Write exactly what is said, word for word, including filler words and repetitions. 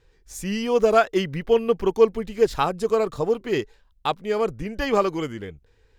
CEO দ্বারা এই বিপন্ন প্রকল্পটিকে সাহায্য করার খবর পেয়ে আপনি আমার দিনটাই ভালো করে দিলেন।